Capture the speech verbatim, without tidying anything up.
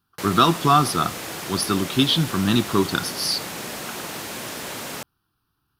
Revel Plaza was the location for many protests.